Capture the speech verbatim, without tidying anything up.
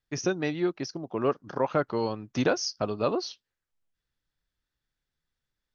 que está en medio, que es como color roja con tiras a los lados.